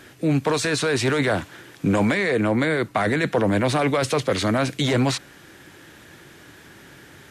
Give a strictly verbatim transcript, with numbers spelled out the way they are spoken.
un proceso de decir, oiga, no me, no me páguele por lo menos algo a estas personas, y hemos